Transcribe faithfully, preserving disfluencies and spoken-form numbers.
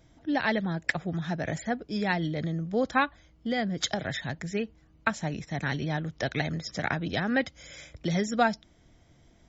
ለዓለም አቀፉ ማህበረሰብ ያለንን ቦታ ለመጨረሻ ጊዜ አሳይተናል ያሉት ጠቅላይ ሚኒስትር አብይ አህመድ ለህዝባቸው